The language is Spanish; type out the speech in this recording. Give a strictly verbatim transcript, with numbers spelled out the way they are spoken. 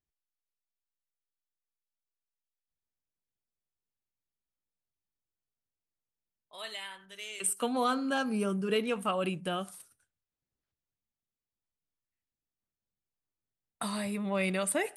Hola Andrés, ¿cómo anda mi hondureño favorito? Ay, bueno, ¿sabes